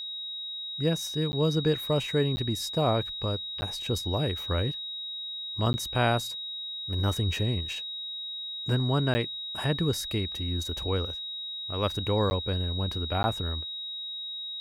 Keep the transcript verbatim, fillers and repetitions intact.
Yes, it was a bit frustrating to be stuck, but that's just life, right? Months passed, and nothing changed. Then one night, I had to escape to use the toilet. I left the door open and went to the bathroom.